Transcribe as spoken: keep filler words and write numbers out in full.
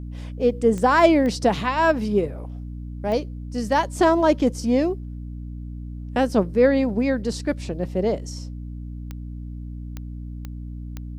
It desires to have you, right? Does that sound like it's you? That's a very weird description if it is.